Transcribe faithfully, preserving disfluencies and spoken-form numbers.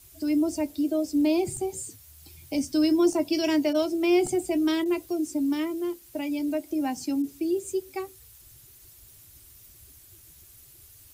Estuvimos aquí dos meses. Estuvimos aquí durante dos meses, semana con semana, trayendo activación física.